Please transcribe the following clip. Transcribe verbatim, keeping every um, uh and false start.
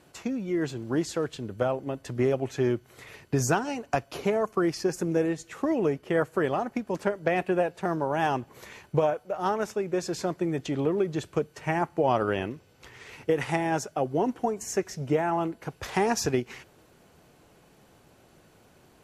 two years in research and development to be able to design a carefree system that is truly carefree. A lot of people ter- banter that term around, but honestly, this is something that you literally just put tap water in. It has a one point six gallon capacity.